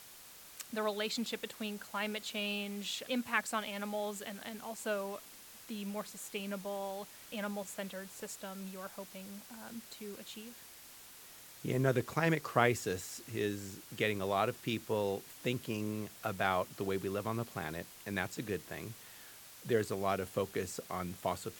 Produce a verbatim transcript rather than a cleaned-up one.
the relationship between climate change, impacts on animals, and, and also the more sustainable, animal-centered system you're hoping um, to achieve? Yeah, no, the climate crisis is getting a lot of people thinking about the way we live on the planet, and that's a good thing. There's a lot of focus on fossil